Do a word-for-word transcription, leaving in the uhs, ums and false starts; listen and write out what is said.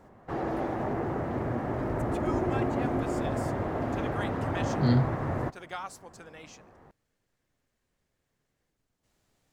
Too much emphasis to the Great Commission, mm. to the gospel, to the nation.